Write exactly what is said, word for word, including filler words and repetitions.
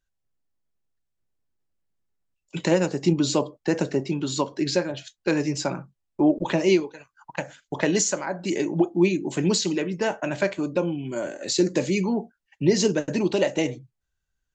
تلاتة وتلاتين بالظبط، تلاتة وتلاتين بالظبط، اكزاكتلي. انا شفت تلاتة وتلاتين سنه. و- وكان ايه وكان وكان, وكان لسه معدي و- و- وفي الموسم اللي قبل ده انا فاكر قدام آه، سيلتا فيجو نزل بديل وطلع تاني.